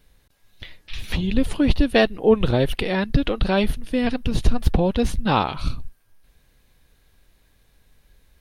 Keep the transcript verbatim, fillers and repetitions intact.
Viele Früchte werden unreif geerntet und reifen während des Transportes nach.